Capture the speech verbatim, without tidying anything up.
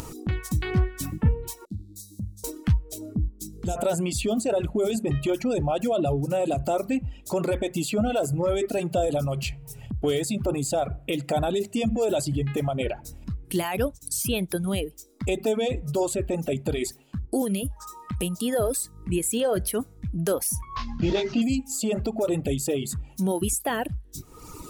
La transmisión será el jueves veintiocho de mayo a la una de la tarde, con repetición a las nueve y treinta de la noche. Puedes sintonizar el canal El Tiempo de la siguiente manera: Claro, ciento nueve, E T V doscientos setenta y tres, UNE veintidós dieciocho dos, DirecTV ciento cuarenta y seis, Movistar